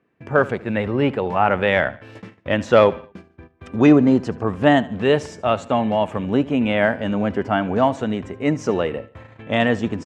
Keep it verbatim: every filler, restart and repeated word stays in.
perfect, and they leak a lot of air. And so we would need to prevent this uh, stone wall from leaking air in the wintertime. We also need to insulate it. And as you can